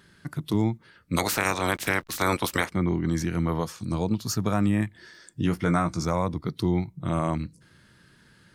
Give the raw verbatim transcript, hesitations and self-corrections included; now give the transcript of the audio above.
Като много се радваме, че последното успяхме да организираме в Народното събрание и в пленарната зала, докато а,